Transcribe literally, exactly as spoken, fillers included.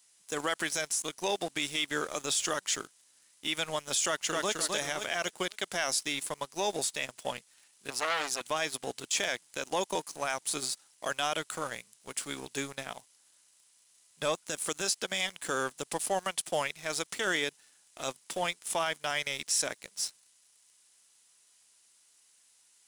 that represents the global behavior of the structure. Even when the structure looks to have adequate capacity from a global standpoint, it is always advisable to check that local collapses are not occurring, which we will do now. Note that for this demand curve, the performance point has a period of zero point five nine eight seconds.